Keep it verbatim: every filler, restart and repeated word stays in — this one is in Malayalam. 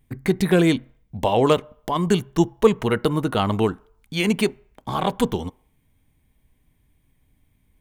ക്രിക്കറ്റ് കളിയിൽ ബൗളർ പന്തിൽ തുപ്പൽ പുരട്ടുന്നത് കാണുമ്പോൾ എനിക്ക് അറപ്പ് തോന്നും.